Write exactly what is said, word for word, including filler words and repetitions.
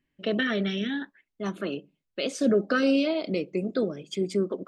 Cái bài này á là phải vẽ sơ đồ cây ấy để tính tuổi, trừ trừ cộng